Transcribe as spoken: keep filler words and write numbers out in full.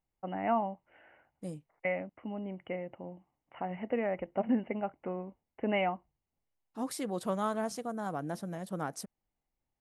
잖아요. 네. 네, 부모님께 더 잘 해드려야겠다는 생각도 드네요. 아, 혹시 뭐 전화를 하시거나 만나셨나요? 저는 아침